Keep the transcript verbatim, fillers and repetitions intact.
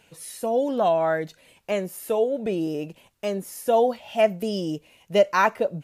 so large and so big and so heavy that I could